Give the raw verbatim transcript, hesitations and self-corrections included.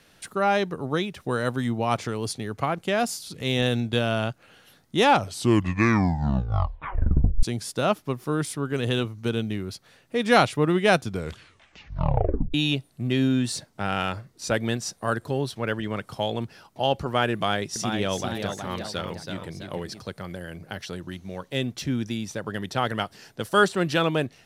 subscribe, rate wherever you watch or listen to your podcasts. And uh, yeah, so today we're stuff, but first we're going to hit up a bit of news. Hey, Josh, what do we got today? E news uh, segments, articles, whatever you want to call them, all provided by C D L life dot com. So you can always click on there and actually read more into these that we're going to be talking about. The first one, gentlemen,